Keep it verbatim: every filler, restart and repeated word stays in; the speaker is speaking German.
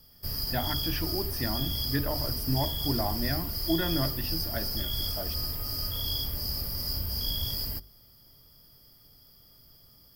Der Arktische Ozean wird auch als Nordpolarmeer oder Nördliches Eismeer bezeichnet.